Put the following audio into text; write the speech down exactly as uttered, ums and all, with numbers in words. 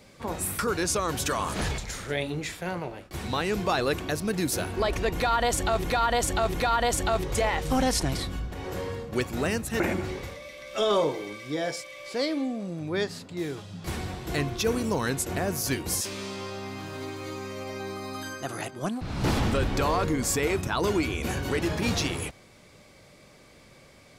Curtis Armstrong. Strange family. Mayim Bialik as Medusa. Like the goddess of goddess of goddess of death. Oh, that's nice. With Lance Henry. Oh, yes. Same with you. And Joey Lawrence as Zeus. Never had one? The Dog Who Saved Halloween. Rated P G.